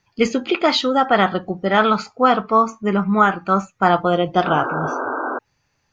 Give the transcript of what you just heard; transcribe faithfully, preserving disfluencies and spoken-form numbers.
Le suplica ayuda para recuperar los cuerpos de los muertos para poder enterrarlos.